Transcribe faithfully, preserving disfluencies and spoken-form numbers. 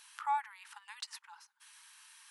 Proddery for Lotus Blossom.